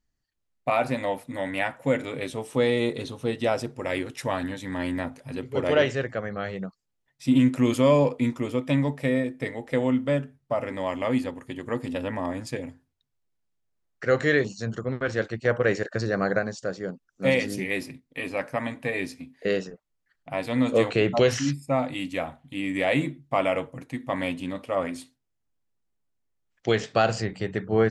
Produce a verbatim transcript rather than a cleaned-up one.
Parce, no, no me acuerdo. Eso fue, eso fue ya hace por ahí ocho años, imagínate, hace Y fue por ahí. por ahí cerca, me imagino. Sí, incluso, incluso tengo que, tengo que volver para renovar la visa, porque yo creo que ya se me va a vencer. Creo que el centro comercial que queda por ahí cerca se llama Gran Estación. No sé si Ese, ese, exactamente ese. ese. A eso nos llevó Ok, un pues taxista y ya. Y de ahí para el aeropuerto y para Medellín otra vez. Pues, parce, ¿qué te puedo